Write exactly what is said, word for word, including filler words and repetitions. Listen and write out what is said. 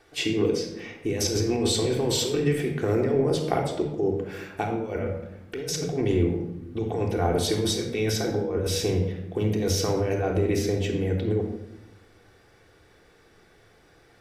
ativas. E essas emoções vão solidificando em algumas partes do corpo. Agora, pensa comigo, do contrário, se você pensa agora assim, com intenção verdadeira e sentimento, meu